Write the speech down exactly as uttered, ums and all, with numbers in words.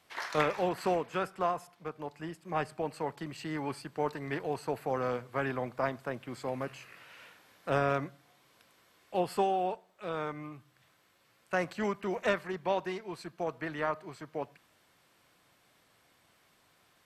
Uh, also, just last but not least, my sponsor Kimchi was supporting me also for a very long time. Thank you so much. Um, also, um, thank you to everybody who support Billiard, who support